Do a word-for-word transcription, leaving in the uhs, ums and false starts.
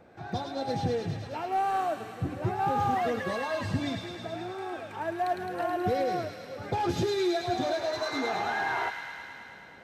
বাংলাদেশের সুন্দর গলায় সুইপ বর্ষি একটা জোরে করে দাঁড়িয়ে